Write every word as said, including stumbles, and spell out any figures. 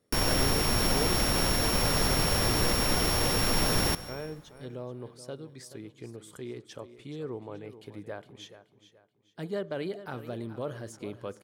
پنج الی نهصد و بیست و یک نسخه چاپی رمان کلیدر میشه. اگر برای اولین بار هست که این پادکست